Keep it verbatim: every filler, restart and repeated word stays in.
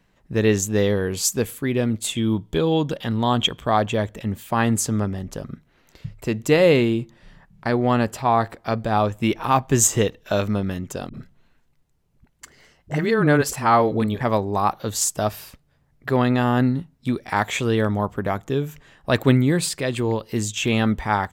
That is, there's the freedom to build and launch a project and find some momentum. Today, I want to talk about the opposite of momentum. Have you ever noticed how when you have a lot of stuff going on, you actually are more productive? Like when your schedule is jam-packed